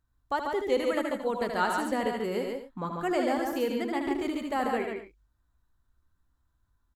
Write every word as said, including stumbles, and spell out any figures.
பத்து தெருவிளக்கு போட்ட தாசில்தாருக்கு மக்கள் எல்லாரும் சேர்ந்து நன்றி தெரிவித்தார்கள்.